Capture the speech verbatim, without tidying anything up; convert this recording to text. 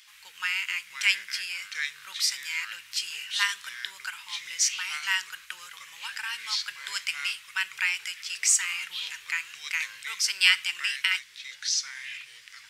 cục má ai tranh chia rục sanh nhà đôi chia lang con tua cờ hòm lưỡi sải lang con tua rụng máu cõi mọc con tua tiếng ní ban prai tới chiếc xe ruồi thằng cành cành rục sanh nhà tiếng ní ai